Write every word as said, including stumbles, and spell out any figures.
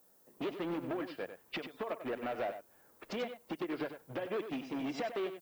если не больше, чем сорок лет назад, в те, теперь уже далекие семидесятые,